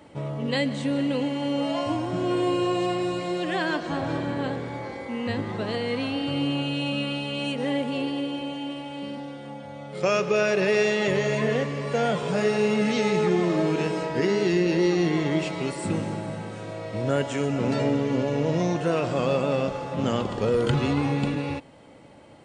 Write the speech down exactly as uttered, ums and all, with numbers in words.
न जुनू रहा न परी रही, खबर तहय्युर इश्क सुन, न जुनू रहा न परी।